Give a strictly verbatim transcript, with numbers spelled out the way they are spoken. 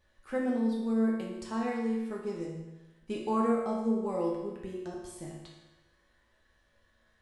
Criminals were entirely forgiven. The order of the world would be upset.